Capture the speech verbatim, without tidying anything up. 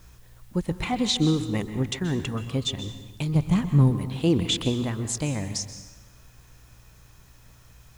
With a pettish movement, returned to her kitchen, and at that moment Hamish came downstairs.